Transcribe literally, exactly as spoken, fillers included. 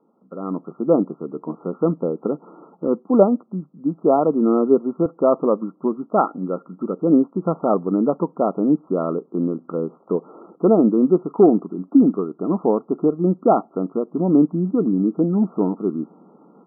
il brano precedente, cioè The Confession Petre, eh, Poulenc di- dichiara di non aver ricercato la virtuosità nella scrittura pianistica, salvo nella toccata iniziale e nel presto, tenendo invece conto del timbro del pianoforte che rimpiazza in certi momenti i violini che non sono previsti.